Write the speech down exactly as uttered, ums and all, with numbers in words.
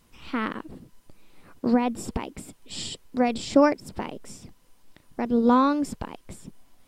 have red spikes, sh red short spikes, red long spikes,